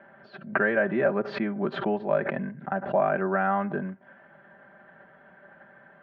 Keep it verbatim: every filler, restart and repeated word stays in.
it's a great idea. Let's see what school's like. And I applied around, and